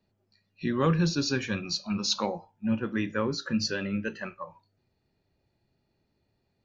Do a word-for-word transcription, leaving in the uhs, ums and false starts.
He wrote his decisions on the score, notably those concerning the tempo.